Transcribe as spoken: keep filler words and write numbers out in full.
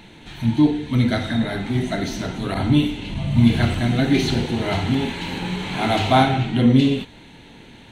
untuk meningkatkan lagi tali silaturahmi, meningkatkan lagi silaturahmi, harapan demi